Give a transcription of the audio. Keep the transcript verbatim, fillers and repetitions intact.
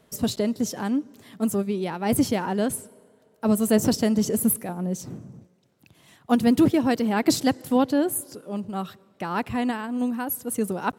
selbstverständlich an und so wie, ja, weiß ich ja alles, aber so selbstverständlich ist es gar nicht. Und wenn du hier heute hergeschleppt wurdest und noch gar keine Ahnung hast, was hier so abgeht,